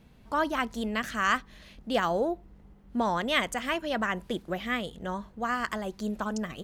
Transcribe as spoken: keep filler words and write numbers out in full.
ก็ยากินนะคะเดี๋ยวหมอเนี่ยจะให้พยาบาลติดไว้ให้เนาะว่าอะไรกินตอนไหน